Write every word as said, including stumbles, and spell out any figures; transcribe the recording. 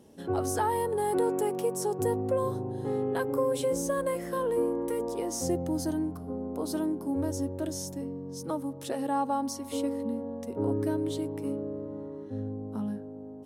a vzájemné doteky, co teplo na kůži zanechali. Teď je sypu zrnko po zrnku mezi prsty, znovu přehrávám si všechny ty okamžiky.